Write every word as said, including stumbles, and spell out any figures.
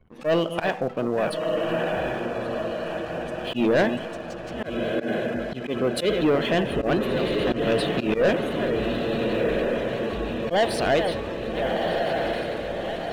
Well, I open what? Here. You can rotate your handphone and press here. Left side.